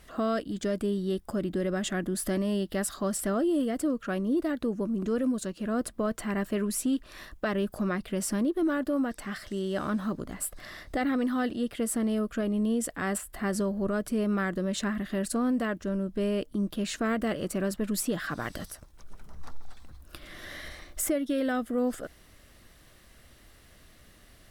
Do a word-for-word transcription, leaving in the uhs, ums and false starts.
ها ایجاد یک کریدور بشردوستانه یکی از خواسته‌های هیئت اوکراینی در دومین دور مذاکرات با طرف روسی برای کمک رسانی به مردم و تخلیه آنها بوده است. در همین حال یک رسانه اوکراینی نیز از تظاهرات مردم شهر خرسون در جنوب این کشور در اعتراض به روسیه خبر داد. سرگئی لاوروف